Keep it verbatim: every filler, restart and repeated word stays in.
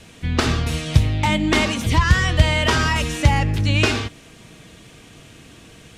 And maybe it's time that I accept it.